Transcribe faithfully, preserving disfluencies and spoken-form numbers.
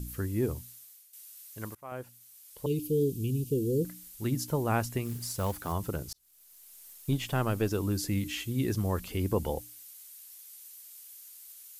for you. And number five, playful, meaningful work leads to lasting self-confidence. Each time I visit Lucy, she is more capable.